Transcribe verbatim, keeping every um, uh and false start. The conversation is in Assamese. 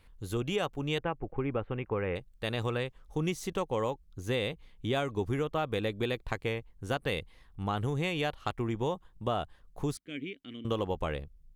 যদি আপুনি এটা পুখুৰী বাছনি কৰে, তেনেহ'লে সুনিশ্চিত কৰক যে ইয়াৰ গভীৰতা বেলেগ বেলেগ থাকে যাতে মানুহে ইয়াত সাঁতুৰিব বা খোজ কাঢ়ি আনন্দ ল'ব পাৰে।